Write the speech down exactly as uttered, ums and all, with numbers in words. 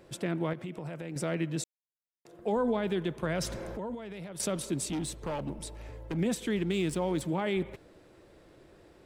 understand why people have anxiety disorder, or why they're depressed, or why they have substance use problems. The mystery to me is always why